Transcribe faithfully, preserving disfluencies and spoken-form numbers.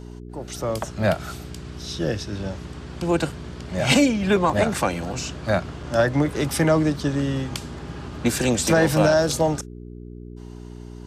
kop staat. Ja. Jezus, ja. Je wordt er ja. helemaal ja. eng van, jongens. Ja, ja ik, moet, ik vind ook dat je die... Die Frings die twee van Duitsland...